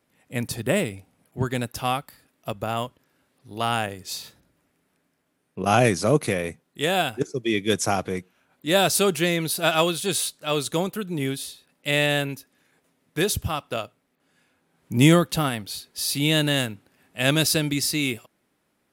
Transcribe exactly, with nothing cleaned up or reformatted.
And today we're going to talk about lies. Lies, okay. Yeah. This will be a good topic. Yeah, so James, I, I was just, I was going through the news and this popped up. New York Times, C N N, M S N B C,